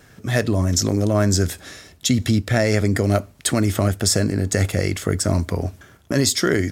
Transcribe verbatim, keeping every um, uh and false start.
headlines along the lines of G P pay having gone up twenty-five percent in a decade, for example. And it's true.